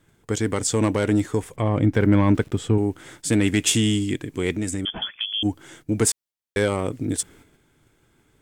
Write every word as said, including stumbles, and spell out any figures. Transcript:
Peři Barcelona, Bayern Mnichov a Inter Milan, tak to jsou vlastně největší, nebo jedny z největších vůbec a něco